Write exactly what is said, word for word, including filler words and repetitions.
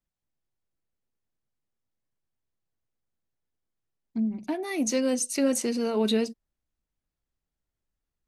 嗯，啊，那你这个这个其实我觉得